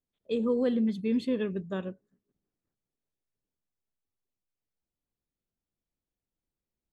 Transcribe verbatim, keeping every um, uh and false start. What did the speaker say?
ايه هو اللي مش بيمشي غير بالضرب؟